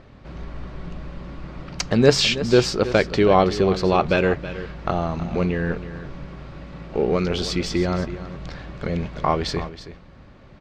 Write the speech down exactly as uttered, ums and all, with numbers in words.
And this and this, this effect, effect too obviously looks a lot better um, um, when you're when there's a C C on it. I mean, obviously.